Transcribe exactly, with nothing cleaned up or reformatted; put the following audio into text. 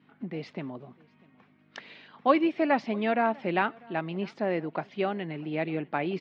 de este modo. Hoy dice la señora Celaá, la ministra de Educación, en el diario El País,